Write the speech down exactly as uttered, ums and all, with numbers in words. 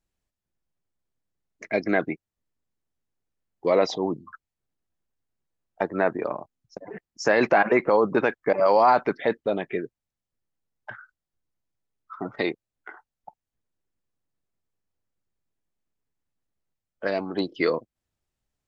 أجنبي ولا سعودي؟ أجنبي اه. سألت عليك أهو، اديتك وقعت في حتة أنا كده. أيوة. أمريكي اه.